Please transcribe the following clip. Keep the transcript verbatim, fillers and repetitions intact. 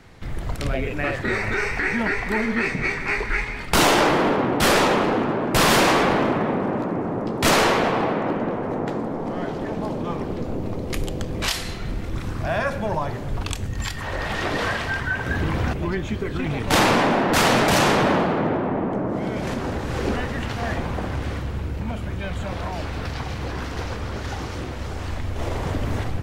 Somebody getting nasty. Go, go ahead and get it. That's more like it. Go ahead and shoot that green head. You must be doing something wrong.